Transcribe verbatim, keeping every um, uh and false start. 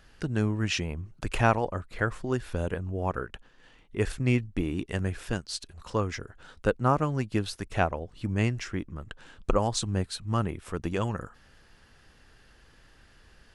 The new regime, the cattle are carefully fed and watered, if need be in a fenced enclosure that not only gives the cattle humane treatment, but also makes money for the owner.